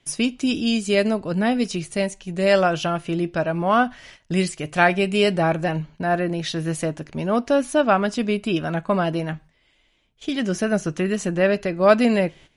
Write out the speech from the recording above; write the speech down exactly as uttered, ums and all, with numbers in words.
Sviti iz jednog od najvećih scenskih dela Jean-Philippe Rameau'a, lirske tragedije Dardan. Narednih šezdesetak minuta sa vama će biti Ivana Komadina. hiljadu sedamsto trideset devete. godine